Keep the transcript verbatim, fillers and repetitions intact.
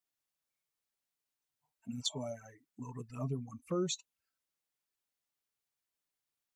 And that's why I loaded the other one first.